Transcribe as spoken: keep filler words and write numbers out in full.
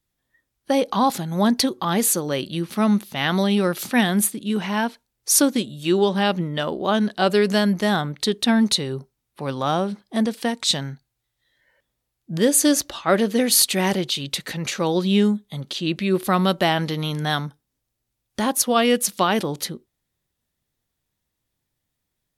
They often want to isolate you from family or friends that you have so that you will have no one other than them to turn to for love and affection. This is part of their strategy to control you and keep you from abandoning them. That's why it's vital to